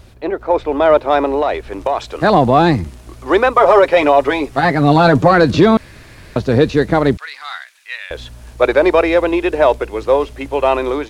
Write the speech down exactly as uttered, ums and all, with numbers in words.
Intercoastal Maritime and Life in Boston. Hello, boy. Remember Hurricane Audrey? Back in the latter part of June. Must have hit your company pretty hard. Yes, but if anybody ever needed help, it was those people down in Louisiana.